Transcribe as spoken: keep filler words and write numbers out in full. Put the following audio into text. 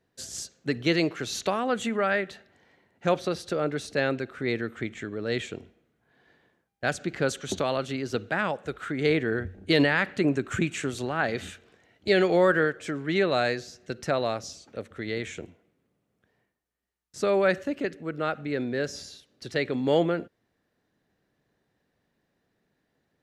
that getting Christology right helps us to understand the creator-creature relation. That's because Christology is about the Creator enacting the creature's life in order to realize the telos of creation. So I think it would not be amiss to take a moment